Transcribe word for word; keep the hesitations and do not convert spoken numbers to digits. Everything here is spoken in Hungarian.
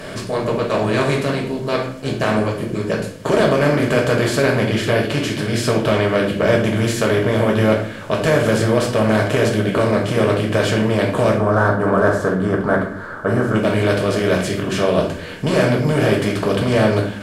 pontokat, ahol javítani tudnak, így támogatjuk őket. Korábban említetted, és szeretnék is rá egy kicsit visszautalni, vagy eddig visszalépni, hogy a tervezőasztalnál kezdődik annak kialakítása, hogy milyen karbon lábnyoma lesz egy gépnek a jövőben, illetve az életciklus alatt. Milyen műhelytitkot, milyen